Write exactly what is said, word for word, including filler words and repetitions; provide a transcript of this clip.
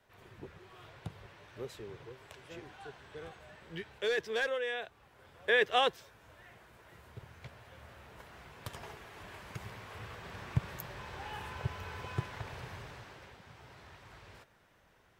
Nasıl yok? Evet, ver oraya. Evet, at.